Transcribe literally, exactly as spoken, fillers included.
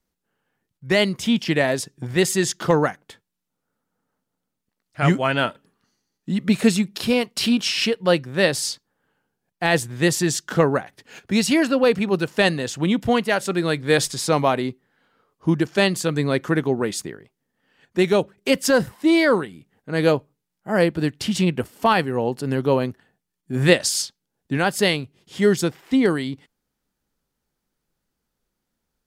then teach it as this is correct. How? You, why not? Because you can't teach shit like this as this is correct. Because here's the way people defend this. When you point out something like this to somebody who defends something like critical race theory, they go, it's a theory. And I go, all right, but they're teaching it to five-year-olds, and they're going, this. They're not saying, here's a theory.